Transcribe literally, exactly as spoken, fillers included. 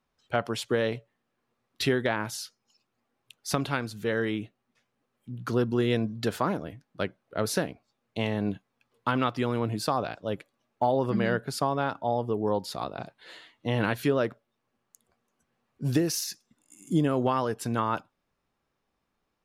pepper spray, tear gas, sometimes very glibly and defiantly, like I was saying. And I'm not the only one who saw that. Like all of America mm-hmm. saw that. All of the world saw that. And I feel like this, you know, while it's not